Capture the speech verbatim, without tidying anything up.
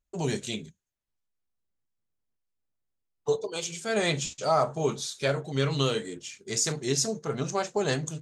Burger King. Totalmente diferente. Ah, putz, quero comer um nugget. Esse é, esse é um, para mim, um dos mais polêmicos.